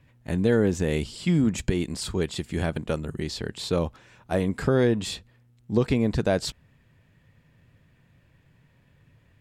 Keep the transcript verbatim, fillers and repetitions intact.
And there is a huge bait and switch if you haven't done the research. So I encourage looking into that.